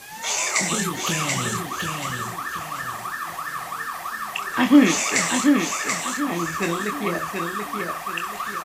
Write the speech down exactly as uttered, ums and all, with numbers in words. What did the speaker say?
I'm gonna lick you up, gonna lick you up, gonna lick you up.